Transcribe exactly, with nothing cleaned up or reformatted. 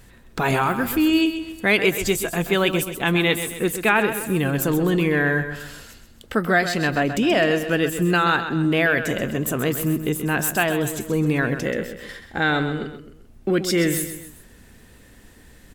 biography, right? It's just, I feel like it's, I mean, it's it's got its, you know, it's a linear progression of ideas, but it's not narrative in some, it's, it's not stylistically narrative, um, which is